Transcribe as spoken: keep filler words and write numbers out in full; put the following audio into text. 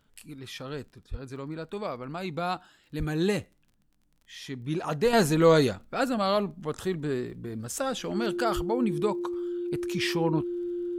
לשרת, לשרת זה לא מילה טובה, אבל מה היא באה למלא? שבלעדיה זה לא היה. ואז המהר"ל מתחיל במסע שאומר כך, בואו נבדוק את כישרונות.